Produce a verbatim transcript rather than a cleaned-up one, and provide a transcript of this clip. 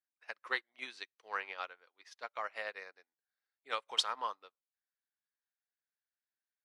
had great music pouring out of it. We stuck our head in, and you know, of course, I'm on the